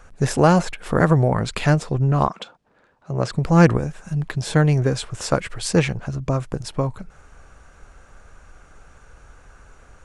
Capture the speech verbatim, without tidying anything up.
This last forevermore is cancelled not, unless complied with, and concerning this with such precision as above been spoken.